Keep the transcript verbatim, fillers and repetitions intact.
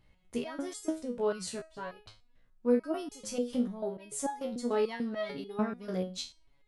The eldest of the boys replied, "We're going to take him home and sell him to a young man in our village.